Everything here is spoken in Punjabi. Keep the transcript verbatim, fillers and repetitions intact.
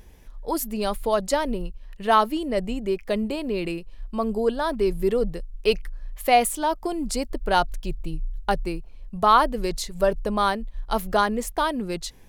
ਉਸ ਦੀਆਂ ਫੌਜਾਂ ਨੇ ਰਾਵੀ ਨਦੀ ਦੇ ਕੰਢੇ ਨੇੜੇ ਮੰਗੋਲਾਂ ਦੇ ਵਿਰੁੱਧ ਇੱਕ ਫੈਸਲਾਕੁੰਨ ਜਿੱਤ ਪ੍ਰਾਪਤ ਕੀਤੀ ਅਤੇ ਬਾਅਦ ਵਿੱਚ ਵਰਤਮਾਨ ਅਫ਼ਗ਼ਾਨਿਸਤਾਨ ਵਿੱਚ